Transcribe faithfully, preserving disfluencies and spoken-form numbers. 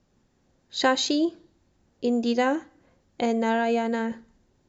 Shashi Indira and Narayana